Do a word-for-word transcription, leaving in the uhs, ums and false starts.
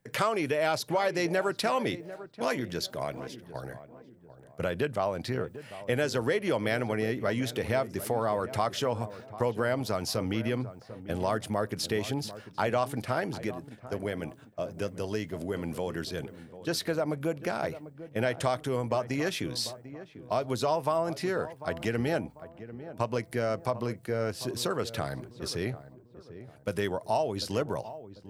county to ask why. They never tell me. Well, you're just gone, Mister Horner. But I did volunteer. And as a radio man, when I used to have the four-hour talk show programs on some medium and large market stations, I'd oftentimes get the women, uh, the, the League of Women Voters in, just because I'm a good guy. And I talked to them about the issues. Uh, it was all volunteer. I'd get them in. Public, uh, public uh, service time, you see. But they were always liberal.